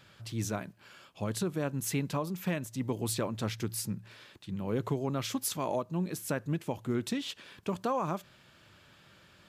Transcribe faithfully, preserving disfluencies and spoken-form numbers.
sein. Heute werden zehntausend Fans die Borussia unterstützen. Die neue Corona-Schutzverordnung ist seit Mittwoch gültig, doch dauerhaft